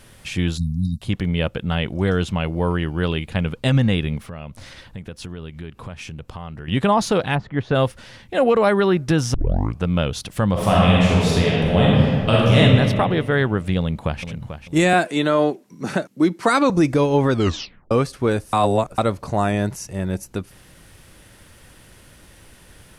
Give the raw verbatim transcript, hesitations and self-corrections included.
issues keeping me up at night. Where is my worry really kind of emanating from? I think that's a really good question to ponder. You can also ask yourself, you know, what do I really desire the most from a financial standpoint? Again, that's probably a very revealing question. Yeah, you know, we probably go over this most with a lot of clients, and it's the